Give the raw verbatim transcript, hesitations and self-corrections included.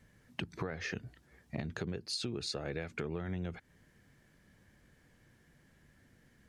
depression, and commit suicide after learning of